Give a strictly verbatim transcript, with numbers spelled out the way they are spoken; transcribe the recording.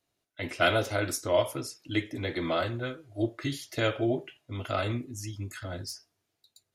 Ein kleiner Teil des Dorfes liegt in der Gemeinde Ruppichteroth im Rhein-Sieg-Kreis.